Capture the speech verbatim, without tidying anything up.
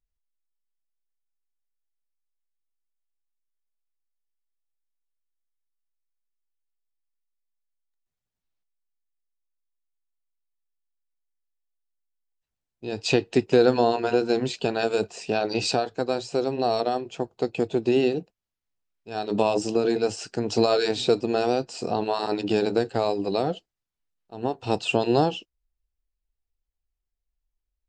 Ya çektikleri muamele demişken evet yani iş arkadaşlarımla aram çok da kötü değil. Yani bazılarıyla sıkıntılar yaşadım evet ama hani geride kaldılar. Ama patronlar